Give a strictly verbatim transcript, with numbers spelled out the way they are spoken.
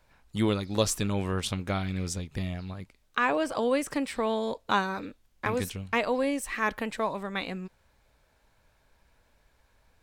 you were like lusting over some guy and it was like, damn, like. I was always control. Um, I was. Control. I always had control over my. Em-